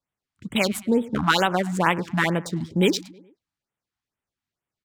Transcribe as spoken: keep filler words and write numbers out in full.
Du kennst mich, normalerweise sage ich nein natürlich nicht.